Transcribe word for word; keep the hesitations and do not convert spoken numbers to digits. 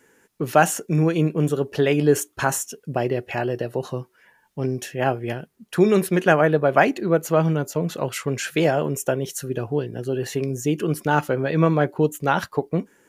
was nur in unsere Playlist passt bei der Perle der Woche. Und ja, wir tun uns mittlerweile bei weit über zweihundert Songs auch schon schwer, uns da nicht zu wiederholen. Also deswegen seht uns nach, wenn wir immer mal kurz nachgucken.